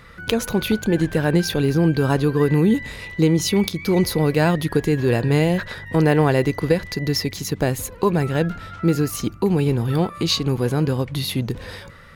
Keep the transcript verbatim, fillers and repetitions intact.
quinze trente-huit Méditerranée sur les ondes de Radio Grenouille, l'émission qui tourne son regard du côté de la mer en allant à la découverte de ce qui se passe au Maghreb, mais aussi au Moyen-Orient et chez nos voisins d'Europe du Sud.